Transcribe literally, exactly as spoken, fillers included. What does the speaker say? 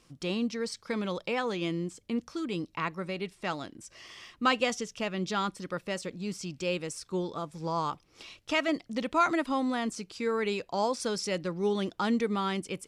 dangerous criminal aliens, including aggravated felons. My guest is Kevin Johnson, a professor at U C Davis School of Law. Kevin, the Department of Homeland Security also said the ruling undermines its